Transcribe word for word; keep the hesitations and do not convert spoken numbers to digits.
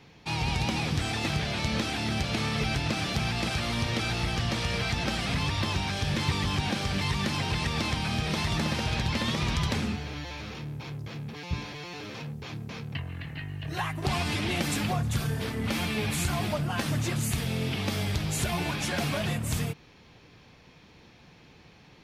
Like walking into a dream, so unlike what you've seen, so what you're but it's